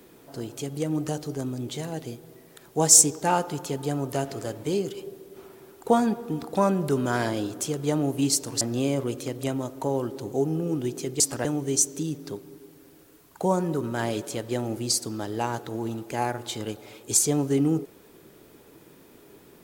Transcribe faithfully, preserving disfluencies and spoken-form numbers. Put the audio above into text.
e ti abbiamo dato da mangiare, o assetato e ti abbiamo dato da bere? Quando, quando mai ti abbiamo visto straniero e ti abbiamo accolto, o nudo e ti abbiamo vestito? Quando mai ti abbiamo visto malato o in carcere e siamo venuti